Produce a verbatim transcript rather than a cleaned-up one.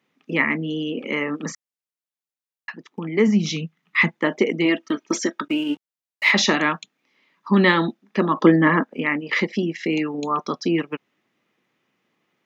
يعني بتكون لزجة حتى تقدر تلتصق بالحشرة. هنا كما قلنا يعني خفيفة وتطير